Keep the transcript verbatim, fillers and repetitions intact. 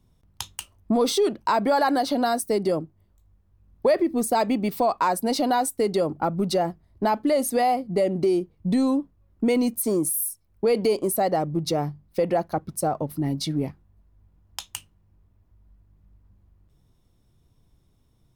Moshood Abiola National Stadium, wey pipo sabi before as National Stadium Abuja, na place where dem dey do many things wey dey inside Abuja, Federal Capital of Nigeria.